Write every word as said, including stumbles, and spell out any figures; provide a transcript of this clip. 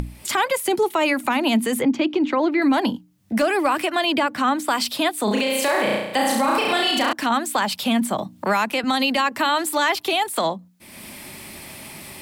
Time to simplify your finances and take control of your money. Go to rocketmoney.com slash cancel to get started. That's rocketmoney.com slash cancel. rocketmoney.com slash cancel.